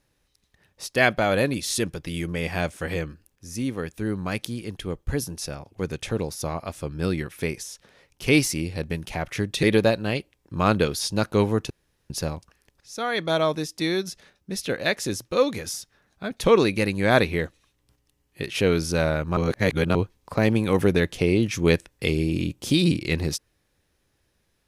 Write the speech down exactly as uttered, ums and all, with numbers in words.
Stamp out any sympathy you may have for him. Xever threw Mikey into a prison cell where the turtle saw a familiar face. Casey had been captured too. Later that night, Mondo snuck over to the cell. Sorry about all this, dudes. Mister X is bogus. I'm totally getting you out of here. It shows uh, Mondo climbing over their cage with a key in his